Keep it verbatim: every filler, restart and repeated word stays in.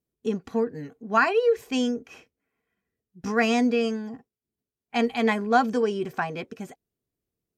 important. Why do you think branding, and, and I love the way you defined it, because